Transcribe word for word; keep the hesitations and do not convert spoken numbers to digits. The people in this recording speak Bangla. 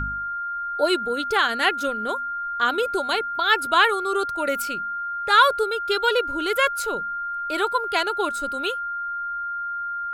ওই বইটা আনার জন্য আমি তোমায় পাঁচবার অনুরোধ করেছি, তাও তুমি কেবলই ভুলে যাচ্ছ। এরকম কেন করছো তুমি?